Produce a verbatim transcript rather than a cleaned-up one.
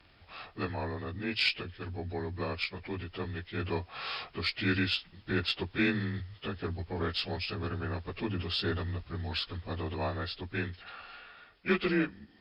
Le malo nad nič, tam kjer bo bolj oblačno, tudi tam nekje do, do štiri pet stopinj, tam kjer bo pa več sončnega vremena, pa tudi do sedem na Primorskem, pa do dvanajst stopinj. Jutri